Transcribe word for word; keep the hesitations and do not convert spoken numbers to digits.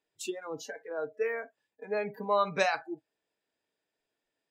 channel and check it out there. And then come on back. We'll